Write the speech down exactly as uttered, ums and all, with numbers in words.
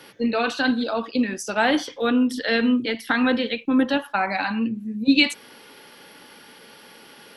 in Deutschland wie auch in Österreich. Und ähm, jetzt fangen wir direkt mal mit der Frage an. Wie geht's